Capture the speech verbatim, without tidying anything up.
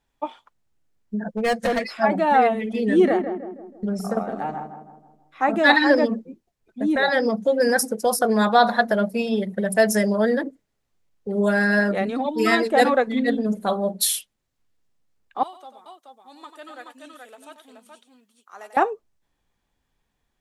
لا بجد كانت حاجة حاجة جميلة. كبيرة. بالظبط. اه لا لا لا، حاجة حاجة فعلا فعلا كبيرة. المفروض الناس تتواصل مع بعض حتى لو في خلافات زي ما قلنا، يعني وبجد هما يعني ده كانوا بجد راكنين. ما تتعوضش. اه طبعا، هما كانوا راكنين خلافاتهم دي على جنب،